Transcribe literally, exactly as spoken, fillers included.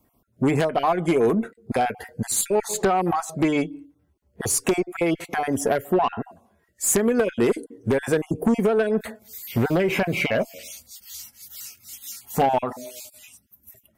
we had argued that the source term must be escape h times f one. Similarly, there is an equivalent relationship for